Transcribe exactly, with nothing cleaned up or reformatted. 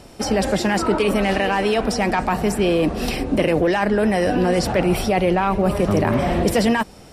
Si las personas que utilicen el regadío pues sean capaces de, de regularlo, no, no desperdiciar el agua, etcétera. Esta es una